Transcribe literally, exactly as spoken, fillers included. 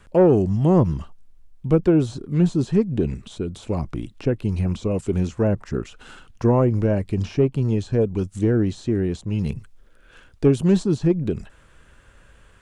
"Oh, Mum! But there's Missus Higdon," said Sloppy, checking himself in his raptures, drawing back and shaking his head with very serious meaning. "There's Missus Higdon.